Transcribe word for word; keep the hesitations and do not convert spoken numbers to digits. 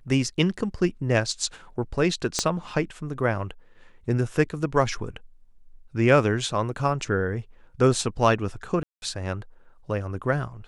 These incomplete nests were placed at some height from the ground, in the thick of the brushwood. The others, on the contrary, those supplied with a coating of sand, lay on the ground.